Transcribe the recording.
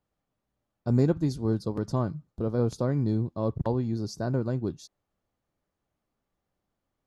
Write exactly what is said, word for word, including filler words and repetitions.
I made up these words over time, but if I was starting new, I would probably use a standard language.